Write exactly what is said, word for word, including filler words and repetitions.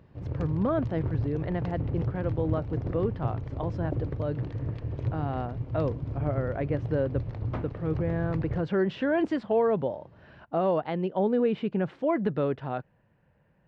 per month, I presume, and I've had incredible luck with Botox. Also have to plug, uh, oh, her, I guess the, the, the program, because her insurance is horrible. Oh, and the only way she can afford the Botox